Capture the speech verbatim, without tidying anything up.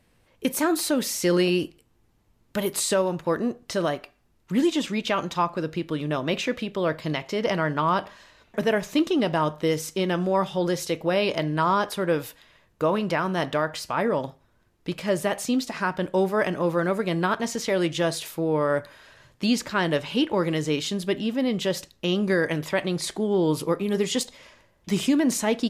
It sounds so silly, but it's so important to like really just reach out and talk with the people you know. Make sure people are connected and are not, or that are thinking about this in a more holistic way and not sort of going down that dark spiral, because that seems to happen over and over and over again, not necessarily just for these kind of hate organizations, but even in just anger and threatening schools, or, you know, there's just, the human psyche